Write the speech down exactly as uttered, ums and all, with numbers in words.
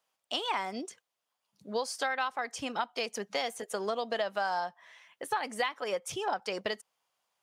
And we'll start off our team updates with this. It's a little bit of a, it's not exactly a team update, but it's